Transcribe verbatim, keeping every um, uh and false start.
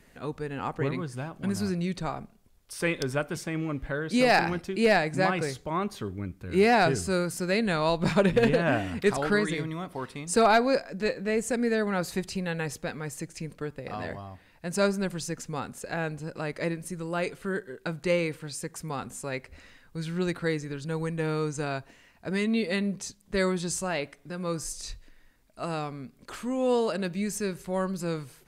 open and operating. Where was that one? And this at? was in Utah. Same, is that the same one Paris yeah, went to? Yeah, exactly. My sponsor went there. Yeah, too. so so they know all about it. Yeah, it's How old crazy. Were you when you went? fourteen? So I would. Th they sent me there when I was fifteen, and I spent my sixteenth birthday in oh, there. Wow. And so I was in there for six months, and like I didn't see the light for of day for six months. Like it was really crazy. There's no windows. Uh, I mean, and there was just like the most um, cruel and abusive forms of